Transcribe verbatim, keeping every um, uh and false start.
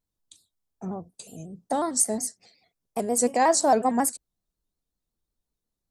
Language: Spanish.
Ok, entonces, en ese caso, algo más